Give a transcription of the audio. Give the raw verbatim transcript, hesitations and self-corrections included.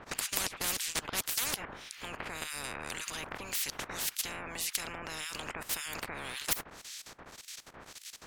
moi je viens du reggae, donc euh, le breaking c'est tout ce qu'il y a musicalement derrière, donc le funk, euh,